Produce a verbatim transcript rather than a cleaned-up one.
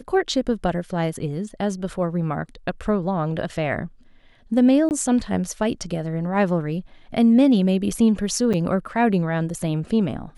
The courtship of butterflies is, as before remarked, a prolonged affair. The males sometimes fight together in rivalry, and many may be seen pursuing or crowding round the same female.